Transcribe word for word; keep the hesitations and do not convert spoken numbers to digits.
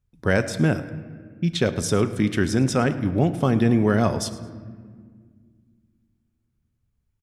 Brad Smith. Each episode features insight you won't find anywhere else.